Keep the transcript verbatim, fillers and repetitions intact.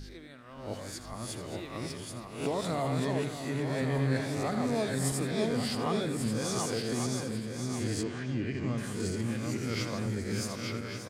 Dort haben wir eine Sanger inspirierte spannende Setting, die so viel spannende Gäste.